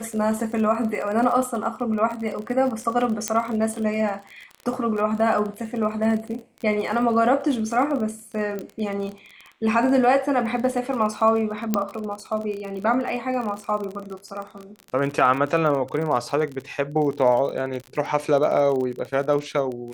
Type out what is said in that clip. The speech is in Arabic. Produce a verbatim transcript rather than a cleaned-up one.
ان انا اسافر لوحدي او ان انا اصلا اخرج لوحدي او كده. بستغرب بصراحه الناس اللي هي بتخرج لوحدها او بتسافر لوحدها دي. يعني انا ما جربتش بصراحه، بس يعني لحد دلوقتي انا بحب اسافر مع اصحابي، بحب اخرج مع اصحابي، يعني بعمل اي حاجه مع اصحابي برضو بصراحه. طب انت عامة لما تكوني مع اصحابك بتحبوا تقعدوا يعني تروح حفلة بقى ويبقى فيها دوشة